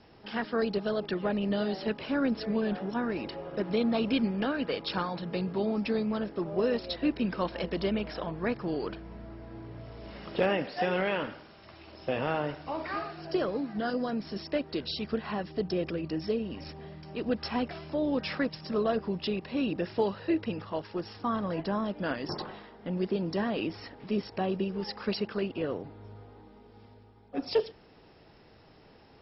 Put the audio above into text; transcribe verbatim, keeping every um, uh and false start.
Caffrey developed a runny nose. Her parents weren't worried, but then they didn't know their child had been born during one of the worst whooping cough epidemics on record. James, turn around. Say hi. Still, no one suspected she could have the deadly disease. It would take four trips to the local G P before whooping cough was finally diagnosed, and within days, this baby was critically ill. It's just